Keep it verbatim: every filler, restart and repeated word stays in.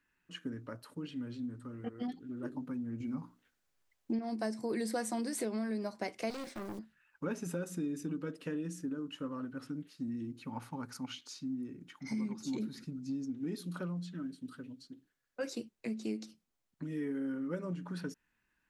Tu connais pas trop, j'imagine, toi, le, le- la campagne du Nord. Non, pas trop. Le soixante-deux, c'est vraiment le Nord-Pas-de-Calais. Enfin, Ouais, c'est ça, c'est c'est le Pas-de-Calais, c'est là où tu vas voir les personnes qui, qui ont un fort accent ch'ti et tu comprends pas forcément tout ce ok, qu'ils te disent. Mais ils sont très gentils, hein, ils sont très gentils. ok, ok, ok. Mais euh, ouais, non, du coup, ça.